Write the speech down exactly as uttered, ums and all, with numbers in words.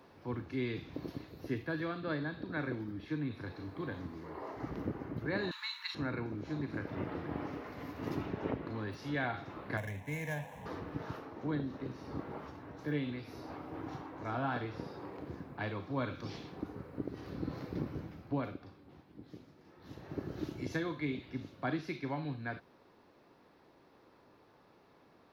porque se está llevando adelante una revolución de infraestructura en Uruguay. Realmente es una revolución de infraestructura. Como decía, carreteras, puentes, trenes, radares, aeropuertos, puertos. Es algo que, que parece que vamos naturalmente.